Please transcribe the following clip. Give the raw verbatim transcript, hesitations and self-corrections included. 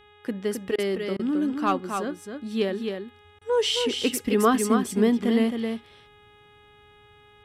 Cât despre, despre domnul în cauză, cauză el, el nu-și exprima, exprima sentimentele, sentimentele